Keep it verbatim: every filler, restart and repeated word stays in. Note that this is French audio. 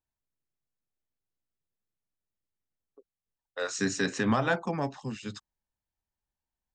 Euh, C'est c'est- c'est malin comme approche, je trouve.